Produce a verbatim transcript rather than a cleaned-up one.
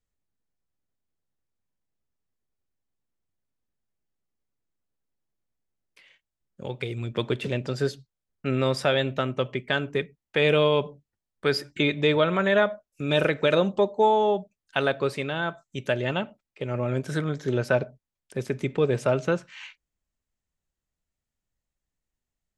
Ok, muy poco chile, entonces no saben tanto a picante, pero pues y de igual manera me recuerda un poco a la cocina italiana, que normalmente suelen utilizar este tipo de salsas.